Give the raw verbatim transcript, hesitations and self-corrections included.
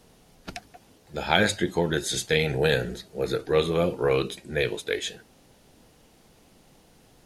The highest recorded sustained winds was at Roosevelt Roads Naval Station.